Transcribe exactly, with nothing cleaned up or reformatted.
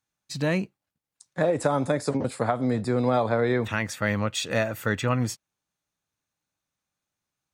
today. Hey, Tom. Thanks so much for having me. Doing well. How are you? Thanks very much uh, for joining us.